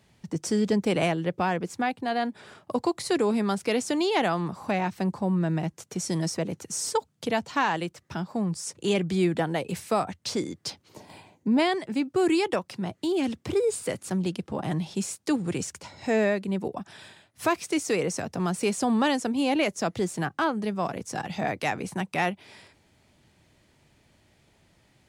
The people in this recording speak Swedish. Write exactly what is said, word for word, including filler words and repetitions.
attityden till äldre på arbetsmarknaden och också då hur man ska resonera om chefen kommer med ett till synes väldigt sockrat härligt pensionserbjudande i förtid. Men vi börjar dock med elpriset som ligger på en historiskt hög nivå. Faktiskt så är det så att om man ser sommaren som helhet så har priserna aldrig varit så här höga. Vi snackar